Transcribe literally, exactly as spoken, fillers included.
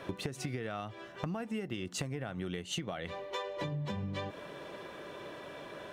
ကိုဖျက်ဆီးခဲ့တာအမိုက်တရက်တွေခြံခဲ့တာမျိုးလည်းရှိပါတယ်